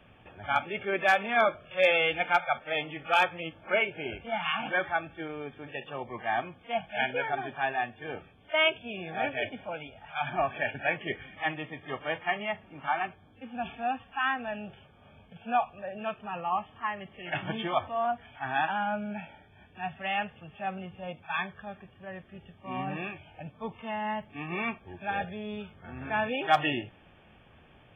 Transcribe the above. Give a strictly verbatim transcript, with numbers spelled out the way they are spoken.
นะครับนี่คือ Daniel K นะครับกับเพลง You Drive Me Crazy. Yeah. Welcome to Sunset Show program. Yeah. And welcome to Thailand too. Thank you. Very beautiful here. Okay, thank you. And this is your first time here in Thailand? It's my first time, and it's not not my last time. It's really beautiful. Sure. Uh-huh. Um, my friends from Germany say Bangkok is very beautiful, mm-hmm. and Phuket, mm-hmm. Krabi, mm-hmm. Krabi. Krabi.